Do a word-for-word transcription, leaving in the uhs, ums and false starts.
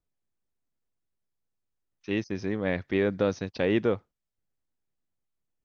Sí, sí, sí, me despido entonces, chaito.